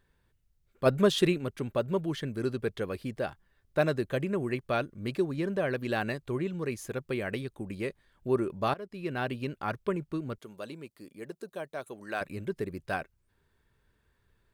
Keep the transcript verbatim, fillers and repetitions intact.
பத்மஸ்ரீ மற்றும் பத்ம பூஷண் விருது பெற்ற வஹீதா, தனது கடின உழைப்பால் மிக உயர்ந்த அளவிலான தொழில்முறை சிறப்பை அடையக்கூடிய ஒரு பாரதிய நாரியின் அர்ப்பணிப்பு மற்றும் வலிமைக்கு எடுத்துக்காட்டாக உள்ளார் என்று தெரிவித்தார்.